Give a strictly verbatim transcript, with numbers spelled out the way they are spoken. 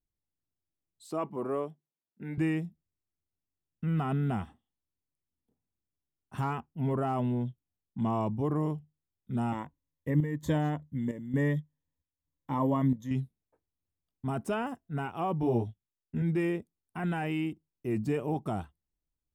sọpụrụ ndị nna nna ha nwụrụ anwụ ma ọ bụrụ na emechaa mmemme awam ji. Mata na ọ bụ ndị anaghị eje ụka